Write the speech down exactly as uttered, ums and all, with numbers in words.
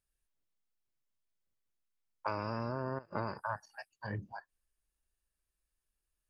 อ่าอ่าอ่าใช่ใช่ใช่